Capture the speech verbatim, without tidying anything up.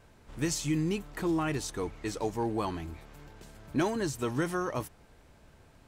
This unique kaleidoscope is overwhelming. Known as the River of